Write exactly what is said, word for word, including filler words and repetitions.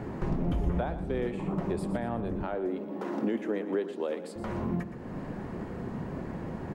That fish is found in highly nutrient-rich lakes.